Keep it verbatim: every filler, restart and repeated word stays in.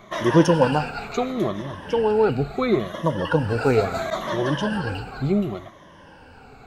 你会中文吗？中文啊，中文我也不会耶。那我更不会呀。我们中文、英文。